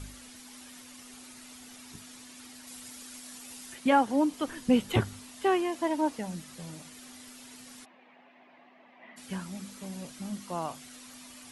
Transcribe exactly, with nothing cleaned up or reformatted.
いや、ほんと、めちゃくちゃ癒されますよ、ほんと。いや、ほんと、なんか、